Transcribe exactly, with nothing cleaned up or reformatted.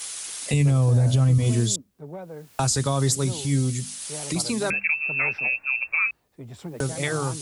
And you know that Johnny Majors classic, obviously huge. These teams have commercial. So you just swing the air